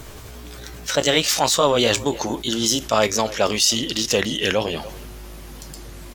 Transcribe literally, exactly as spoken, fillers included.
Frédéric François voyage beaucoup, il visite par exemple la Russie, l'Italie et l'Orient.